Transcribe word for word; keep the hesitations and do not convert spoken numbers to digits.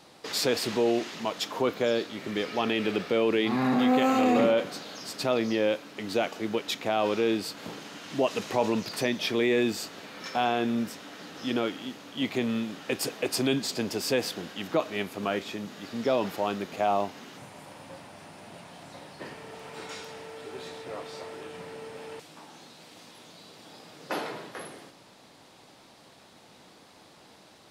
accessible, much quicker. You can be at one end of the building, you get an alert, it's telling you exactly which cow it is, what the problem potentially is, and you know, you, you can, it's, it's an instant assessment. You've got the information, you can go and find the cow.